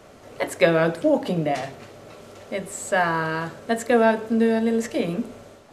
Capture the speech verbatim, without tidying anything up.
Let's go out walking there. It's, uh, let's go out and do a little skiing.